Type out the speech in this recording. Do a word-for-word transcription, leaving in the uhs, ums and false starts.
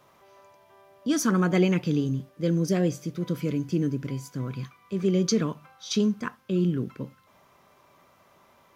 Io sono Maddalena Chelini del Museo Istituto Fiorentino di Preistoria e vi leggerò Scinta e il lupo.